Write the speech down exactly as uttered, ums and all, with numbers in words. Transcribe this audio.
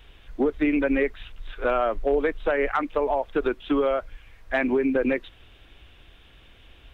within the next, uh, or let's say until after the tour, and when the next